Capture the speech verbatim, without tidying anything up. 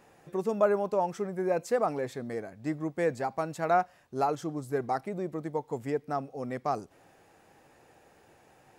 প্রথমবারের মতো অংশ নিতে যাচ্ছে বাংলাদেশের মেয়েরা। ডি গ্রুপে জাপান ছাড়া লাল সবুজদের বাকি দুই প্রতিপক্ষ ভিয়েতনাম ও নেপাল।